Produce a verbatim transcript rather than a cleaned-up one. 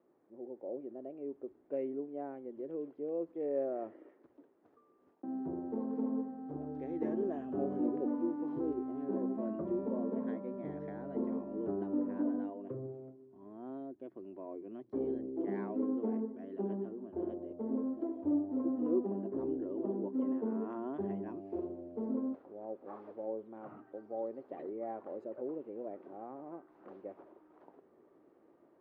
Khu cổ cổ nhìn nó đáng yêu cực kỳ luôn nha, nhìn dễ thương chưa kìa. Kế đến là môn ngữ lực chú voi, elephant chú voi với hai cái ngà khá là nhọn luôn, đâm khá là đau nè. Đó, cái phần vòi của nó chia lên cao luôn các bạn. Đây là cái thứ mà nó để hút nước mình nó tắm rửa nó quật vậy nè. Đó, hay lắm. Wow, con voi mà con voi nó chạy ra khỏi sở thú đó kìa các bạn. Đó, nhìn kìa.